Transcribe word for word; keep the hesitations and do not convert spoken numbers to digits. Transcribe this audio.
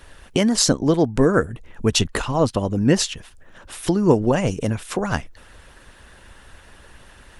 innocent little bird, which had caused all the mischief, flew away in a fright.